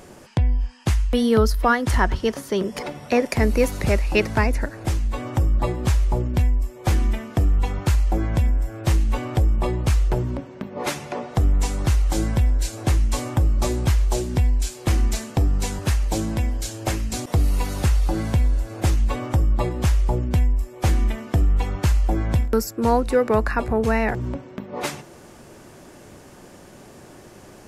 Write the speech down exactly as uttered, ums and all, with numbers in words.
We use fine tap heat sink. It can dissipate heat better. Use more durable copper wire.